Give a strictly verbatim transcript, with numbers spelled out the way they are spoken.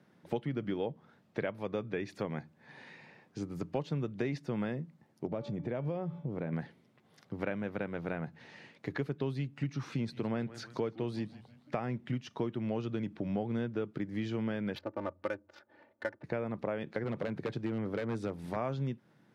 каквото и да било, трябва да действаме. За да започнем да действаме, обаче ни трябва време. Време, време, време. Какъв е този ключов инструмент, кой е този таен ключ, който може да ни помогне да придвижваме нещата напред? Как така да направим, как да направим така, че да имаме време за важни